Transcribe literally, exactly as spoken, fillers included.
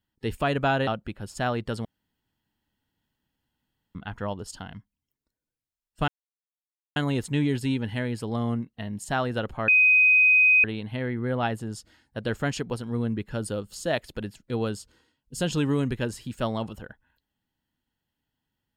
They fight about it because Sally doesn't want after all this time. Finally, it's New Year's Eve and Harry's alone, and Sally's at a party, and Harry realizes that their friendship wasn't ruined because of sex, but it's, it was essentially ruined because he fell in love with her.